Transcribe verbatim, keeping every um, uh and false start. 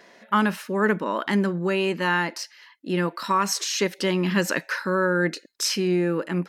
unaffordable, and the way that, you know, cost shifting has occurred to